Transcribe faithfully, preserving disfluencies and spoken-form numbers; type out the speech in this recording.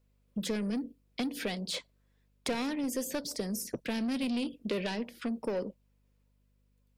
German and French. Tar is a substance primarily derived from coal.